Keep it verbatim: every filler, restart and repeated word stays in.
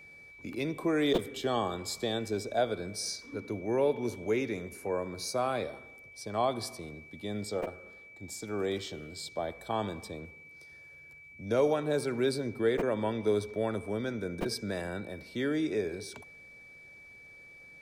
The inquiry of John stands as evidence that the world was waiting for a Messiah. Saint Augustine begins our considerations by commenting, "No one has arisen greater among those born of women than this man, and here he is,